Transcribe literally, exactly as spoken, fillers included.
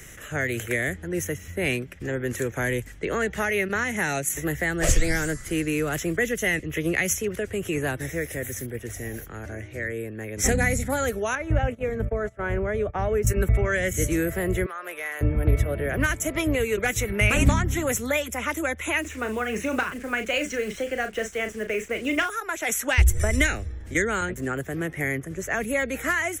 party here. At least I think. Never been to a party. The only party in my house is my family sitting around the T V watching Bridgerton and drinking iced tea with their pinkies up. My favorite characters in Bridgerton are Harry and Meghan. So guys, you're probably like, why are you out here in the forest, Ryan? Why are you always in the forest? Did you offend your mom again when you told her, I'm not tipping you, you wretched maid? My laundry was late. I had to wear pants for my morning Zumba and for my days doing Shake It Up, Just Dance in the basement. You know how much I sweat. But no, you're wrong. Do not offend my parents. I'm just out here because